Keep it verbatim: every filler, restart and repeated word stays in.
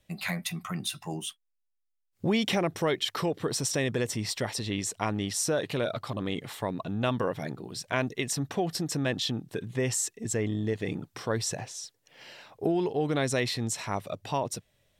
accounting principles. We can approach corporate sustainability strategies and the circular economy from a number of angles, and it's important to mention that this is a living process. All organisations have a part to